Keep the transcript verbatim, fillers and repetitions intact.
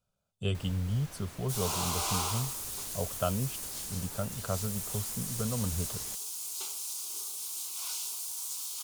Er ging nie zur Vorsorgeuntersuchung, auch dann nicht, wenn die Krankenkasse die Kosten übernommen hätte.